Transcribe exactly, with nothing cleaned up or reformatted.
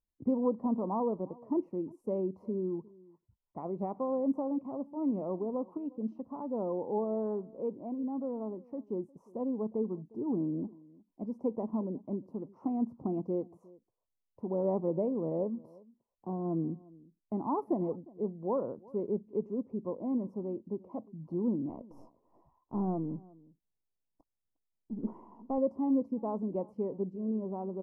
people would come from all over the country, say to Calvary Chapel in Southern California, or Willow Creek in Chicago, or in any number of other churches, study what they were doing, and just take that home and, and sort of transplant it to wherever they lived. Um, and often it, it worked. It, it, it drew people in, and so they, they kept doing it. Um, by the time the two thousand gets here, the genie is out of the